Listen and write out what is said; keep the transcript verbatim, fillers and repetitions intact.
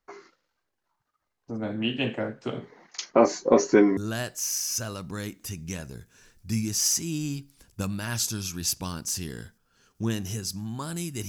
Das ist ein Mediencharakter. Aus, aus den Let's celebrate together. Do you see the master's response here? When his money that